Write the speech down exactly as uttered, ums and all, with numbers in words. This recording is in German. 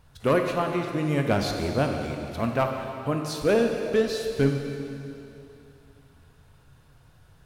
Deutschland, ich bin Ihr Gastgeber, jeden Sonntag von zwölf bis fünf.